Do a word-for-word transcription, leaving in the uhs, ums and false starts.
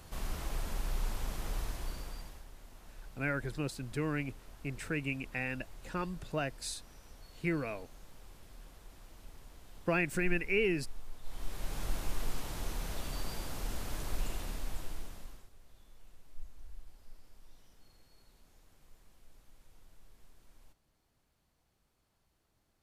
America's most enduring, intriguing, and complex hero. Brian Freeman is